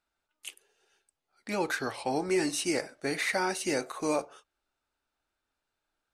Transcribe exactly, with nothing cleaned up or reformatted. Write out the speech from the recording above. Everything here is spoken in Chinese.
六齿猴面蟹为沙蟹科